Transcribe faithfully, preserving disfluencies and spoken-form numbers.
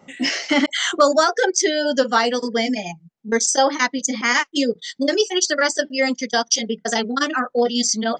Well, welcome to the Vital Women. We're so happy to have you. Let me finish the rest of your introduction because I want our audience to know